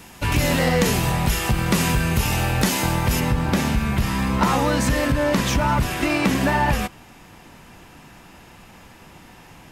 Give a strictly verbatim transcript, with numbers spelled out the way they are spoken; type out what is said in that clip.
I was in the drop deep net.